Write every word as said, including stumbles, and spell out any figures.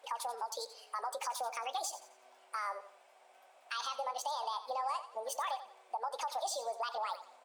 cultural, multi, uh, multicultural congregation. Um, I have them understand that, you know what, when we started, the multicultural issue was black and white.